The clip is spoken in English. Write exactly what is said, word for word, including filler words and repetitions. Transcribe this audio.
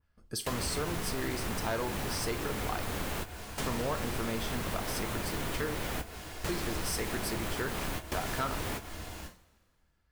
is from a sermon series entitled The Sacred Life. For more information about Sacred City Church, please visit sacred city church dot com.